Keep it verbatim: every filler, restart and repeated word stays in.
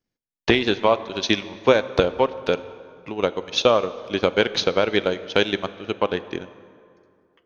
Teises vaatuses ilmub Põetaja Porter, luulekomissar lisab erksa värvilaigu sallimatuse paletile.